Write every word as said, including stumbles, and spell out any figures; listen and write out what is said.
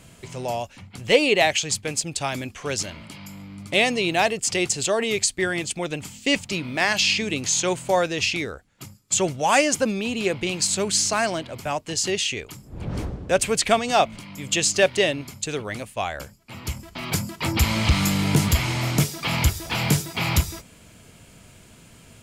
the law, they'd actually spent some time in prison. And the United States has already experienced more than fifty mass shootings so far this year. So why is the media being so silent about this issue? That's what's coming up. You've just stepped in to the Ring of Fire.